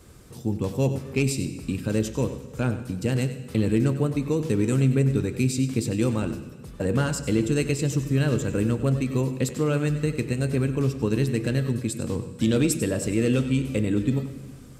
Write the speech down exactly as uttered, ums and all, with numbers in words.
Junto a Hope, Casey, hija de Scott, Frank y Janet, en el reino cuántico debido a un invento de Casey que salió mal. Además, el hecho de que sean succionados al reino cuántico es probablemente que tenga que ver con los poderes de Kang el Conquistador. Si no viste la serie de Loki, en el último